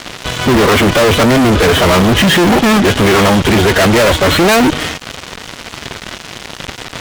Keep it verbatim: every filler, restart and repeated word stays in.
cuyos resultados también me interesaban muchísimo, y estuvieron a un tris de cambiar hasta el final.